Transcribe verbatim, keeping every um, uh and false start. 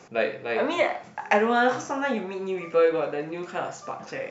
I mean I don't know cause sometimes you meet new people you got the new kind of sparks right